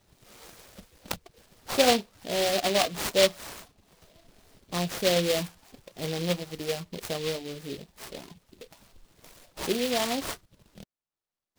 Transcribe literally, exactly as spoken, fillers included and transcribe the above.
So, uh, a lot of stuff I'll show you in another video, which I will review. So, yeah. See you guys.